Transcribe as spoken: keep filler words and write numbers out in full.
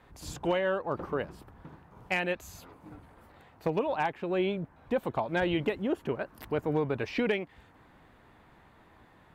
square or crisp. And it's, it's a little actually difficult. Now you get used to it with a little bit of shooting.